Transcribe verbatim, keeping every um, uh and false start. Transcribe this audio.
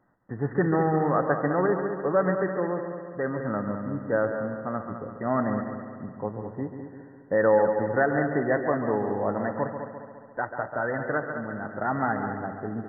Pues es que no, hasta que no ves, obviamente todos vemos en las noticias cómo están las situaciones y cosas así, pero pues realmente ya cuando a lo mejor hasta te adentras como en la trama y en la película,